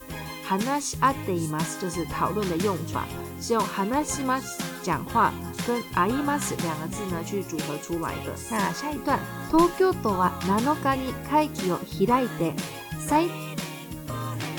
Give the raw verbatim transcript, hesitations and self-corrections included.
話し合っています就是讨论的用法，是用話します讲话跟会います两个字呢去组合出来的。那下一段，東京都はなのかに会議を開いて再